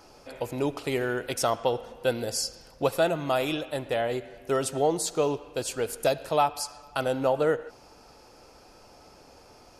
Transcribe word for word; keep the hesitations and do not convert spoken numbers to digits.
of no clearer example than this. Within a mile in Derry, there is one school that's roof did collapse and another